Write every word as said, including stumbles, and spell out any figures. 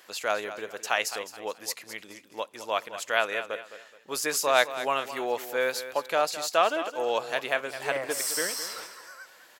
Australia a bit of a taste of what this community is like in Australia. But was this like one of your first podcasts you started, or had you have had a bit of experience?